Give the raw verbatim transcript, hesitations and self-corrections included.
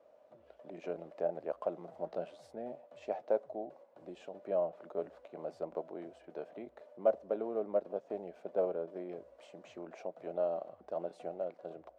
لي جون نتاعنا اللي اقل من ثمنطاش سنه باش يحتكوا دي شامبيون في الجولف كيما زيمبابوي وسود افريك. المرتبه الاولى والمرتبه الثانيه في الدوره هذه باش يمشيو للشامبيونات انترناسيونال تنجم